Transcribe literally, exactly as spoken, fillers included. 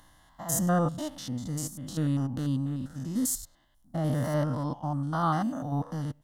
has no objection to this material being reproduced, made available online or